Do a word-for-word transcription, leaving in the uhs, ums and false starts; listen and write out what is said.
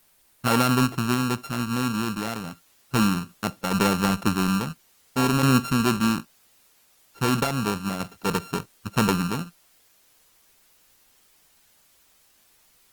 Tayland'ın kuzeyinde Chiang Mai diye bir yer var. Hayır, hatta biraz daha kuzeyinde. Ormanın içinde bir köyden bozma artık orası. Kasaba gibi.